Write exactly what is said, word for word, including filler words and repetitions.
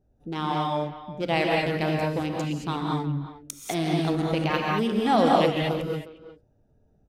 Now, did I ever think I was going to become an Olympic athlete? No, but